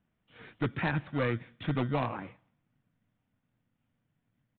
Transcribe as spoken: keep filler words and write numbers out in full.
the pathway to the why.